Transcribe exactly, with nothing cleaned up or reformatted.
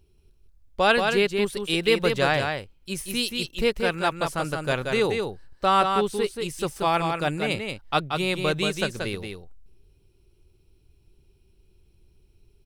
पर जे तुस एह्‌दे बजाए इस्सी इत्थै करना पसंद करदे ओ, तां तुस इस फार्म कन्नै अग्गें बधी सकदे ओ।